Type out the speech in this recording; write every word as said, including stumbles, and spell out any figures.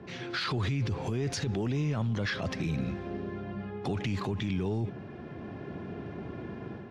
শহীদ হয়েছে বলে আমরা স্বাধীন। কোটি কোটি লোক